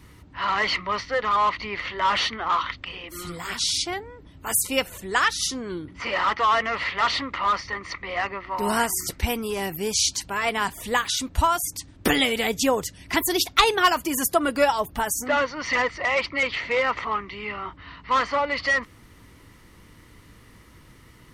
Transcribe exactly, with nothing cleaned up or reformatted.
Ja, ich musste da auf die Flaschen Acht geben. Flaschen? Was für Flaschen? Sie hatte eine Flaschenpost ins Meer geworfen. Du hast Penny erwischt bei einer Flaschenpost? Blöder Idiot. Kannst du nicht einmal auf dieses dumme Gör aufpassen? Das ist jetzt echt nicht fair von dir. Was soll ich denn...